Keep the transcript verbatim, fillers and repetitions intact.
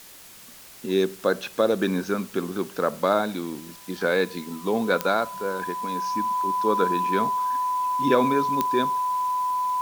E te parabenizando pelo seu trabalho, que já é de longa data, reconhecido por toda a região, e, ao mesmo tempo,